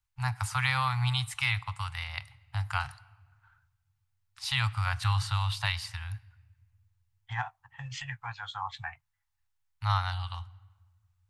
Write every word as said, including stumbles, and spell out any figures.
なんかそれを身につけることでなんか視力が上昇したりする？いや、視力は上昇はしない。ああ、なるほど。